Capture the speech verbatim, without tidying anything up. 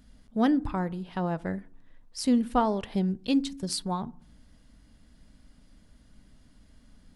One party, however, soon followed him into the swamp.